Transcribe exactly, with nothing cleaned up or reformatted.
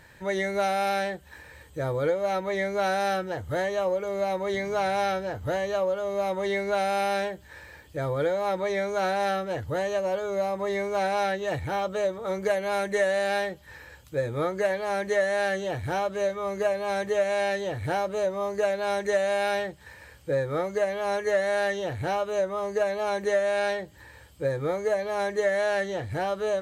不应该。呀，我都啊不应该，快呀，我都啊不应该，快呀，我都啊不应该。呀，我都啊不应该，快呀，我都啊不应该。呀，哈贝蒙干那的，贝蒙干那的，呀，哈贝蒙干那的，呀，哈贝蒙干那的，贝蒙干那的，呀，哈贝蒙干那的，贝蒙干那的，呀，哈贝。